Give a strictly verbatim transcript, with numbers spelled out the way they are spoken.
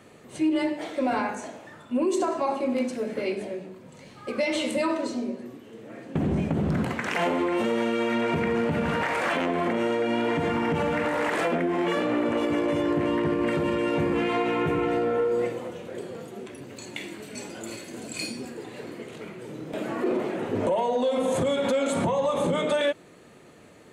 Fine, gemaakt. Woensdag mag je hem weer teruggeven. Ik wens je veel plezier.